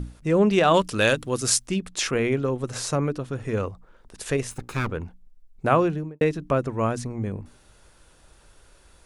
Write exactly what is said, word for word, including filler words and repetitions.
The only outlet was a steep trail over the summit of a hill that faced the cabin, now illuminated by the rising moon.